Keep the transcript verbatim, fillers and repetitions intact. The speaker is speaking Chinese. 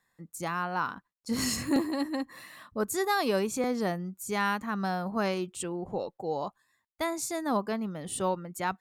家啦，就是我知道有一些人家他们会煮火锅，但是呢我跟你们说我们家